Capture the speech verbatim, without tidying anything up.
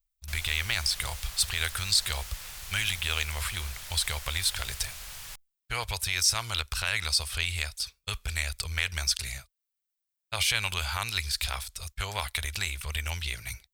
Bygga gemenskap, sprida kunskap, möjliggöra innovation och skapa livskvalitet. Piratpartiets samhälle präglas av frihet, öppenhet och medmänsklighet. Här känner du handlingskraft att påverka ditt liv och din omgivning.